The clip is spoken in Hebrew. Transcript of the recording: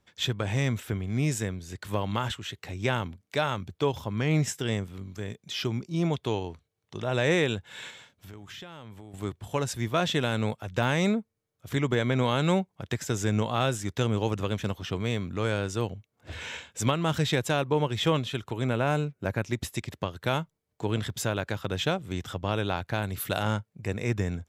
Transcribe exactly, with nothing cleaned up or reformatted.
שבהם פמיניזם זה כבר משהו שקיים גם בתוך המיינסטרים, ושומעים אותו, תודה לאל, והוא שם, והוא בכל הסביבה שלנו, עדיין, אפילו בימינו אנו, הטקסט הזה נועז יותר מרוב הדברים שאנחנו שומעים, לא יעזור. זמן מה אחרי שיצא האלבום הראשון של קורין הלל, להקת ליפסטיק התפרקה, קורין חיפשה להקה חדשה, והיא התחברה ללהקה הנפלאה גן עדן.